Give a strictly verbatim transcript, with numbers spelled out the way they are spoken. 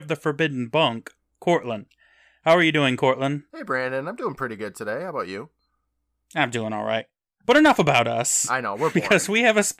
the Forbidden Bunk, Courtland. How are you doing, Courtland? Hey, Brandon. I'm doing pretty good today. How about you? I'm doing all right. But enough about us. I know, we're boring. Because we have a